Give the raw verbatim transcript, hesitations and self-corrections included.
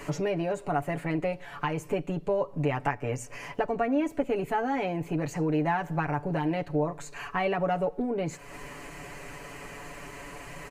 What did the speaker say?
los medios para hacer frente a este tipo de ataques. La compañía especializada en ciberseguridad Barracuda Networks ha elaborado un